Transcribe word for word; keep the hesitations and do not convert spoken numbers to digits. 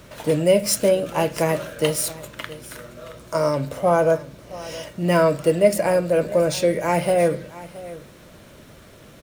The next thing, I got this um, product. Now, the next item that I'm going to show you, I have